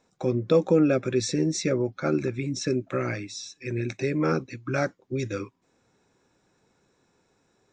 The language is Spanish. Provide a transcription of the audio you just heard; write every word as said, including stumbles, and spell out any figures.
Contó con la presencia vocal de Vincent Price en el tema de Black Widow.